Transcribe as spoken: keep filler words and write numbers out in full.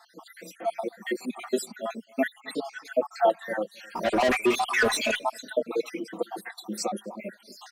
And one of these years,